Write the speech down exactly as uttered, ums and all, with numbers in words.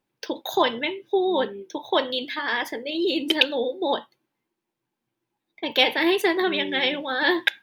ทุกคนแม่งพูดทุกคนนินทาฉันได้ยินฉันรู้หมดแต่แกจะให้ฉันทำยังไงวะ